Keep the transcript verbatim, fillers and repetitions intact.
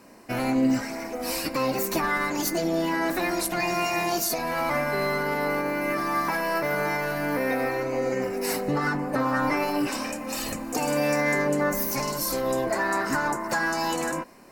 Das kann ich dir versprechen. Dabei, der muss sich überhaupt